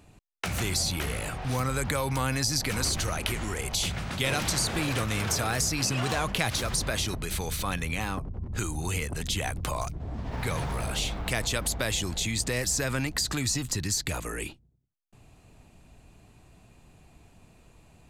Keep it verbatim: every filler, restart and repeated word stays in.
This year, one of the gold miners is going to strike it rich. Get up to speed on the entire season with our catch-up special before finding out who will hit the jackpot. Gold Rush. Catch-up special Tuesday at seven, exclusive to Discovery.